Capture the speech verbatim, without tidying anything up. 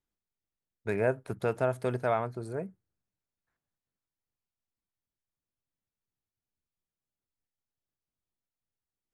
بجد؟ ت- تعرف تقولي طب عملته ازاي؟